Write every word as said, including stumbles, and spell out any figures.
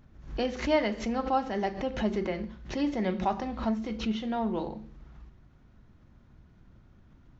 It is clear that Singapore's elected president plays an important constitutional role.